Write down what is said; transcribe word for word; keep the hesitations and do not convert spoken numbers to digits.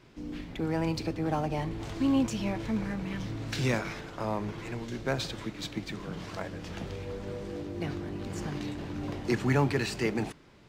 Do we really need to go through it all again? We need to hear it from her, ma'am. Yeah, um, and it would be best if we could speak to her in private. No, it's not. If we don't get a statement